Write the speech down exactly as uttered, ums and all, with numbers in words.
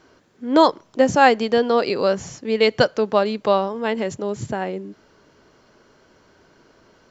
nope that's why I didn't know it was related to volleyball mine has no sign